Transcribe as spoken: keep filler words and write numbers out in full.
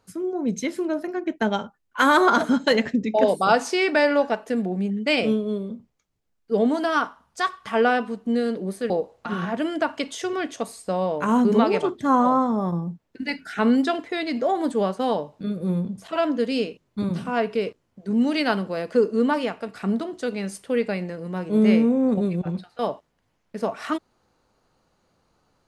무슨 몸이지? 순간 생각했다가 아, 약간 어, 느꼈어. 마시멜로 같은 몸인데 응, 너무나 쫙 달라붙는 옷을 입고 응, 응. 아름답게 춤을 췄어. 아, 너무 음악에 맞춰서. 좋다. 근데 감정 표현이 너무 좋아서 응, 응, 사람들이 응, 다 이렇게 눈물이 나는 거예요. 그 음악이 약간 감동적인 스토리가 있는 응, 음악인데 거기에 응, 응. 맞춰서 그래서